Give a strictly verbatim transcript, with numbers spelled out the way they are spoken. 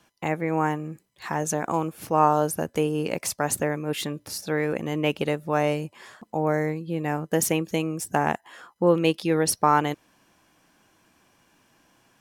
Everyone has their own flaws that they express their emotions through in a negative way, or, you know, the same things that will make you respond. And